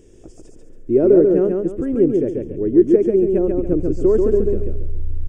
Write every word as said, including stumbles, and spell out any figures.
The other account is premium checking, where your checking account becomes a source of income.